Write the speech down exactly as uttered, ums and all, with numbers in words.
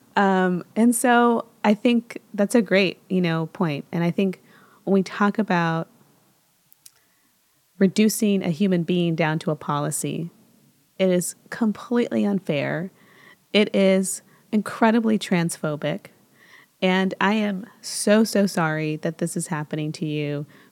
Um, and so I think that's a great, you know, point. And I think when we talk about reducing a human being down to a policy, it is completely unfair. It is incredibly transphobic. And I am so, so sorry that this is happening to you.